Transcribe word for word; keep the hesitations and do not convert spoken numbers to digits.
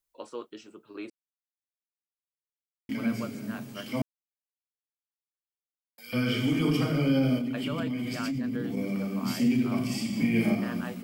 Also, issues with police. When I was not friendly. I feel like, yeah, genders divide, um, and I